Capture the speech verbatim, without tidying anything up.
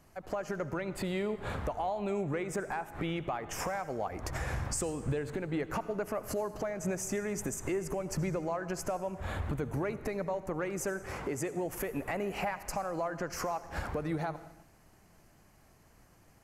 My pleasure to bring to you the all-new Razor F B by Travelite. So there's going to be a couple different floor plans in this series. This is going to be the largest of them, but the great thing about the Razor is it will fit in any half ton or larger truck, whether you have